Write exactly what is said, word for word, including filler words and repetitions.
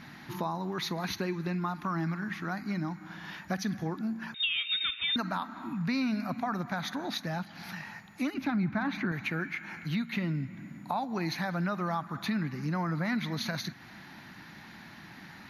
follower, so I stay within my parameters, right? You know, that's important. About being a part of the pastoral staff, anytime you pastor a church, you can always have another opportunity. You know, an evangelist has to